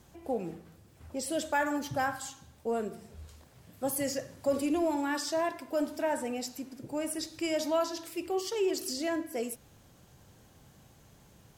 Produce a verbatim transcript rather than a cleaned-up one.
Como? E as pessoas param os carros onde? Vocês continuam a achar que quando trazem este tipo de coisas, que as lojas que ficam cheias de gente, é isso?